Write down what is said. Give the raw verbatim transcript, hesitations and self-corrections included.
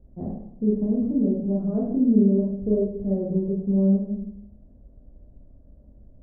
We found him making a hearty meal of plate powder this morning.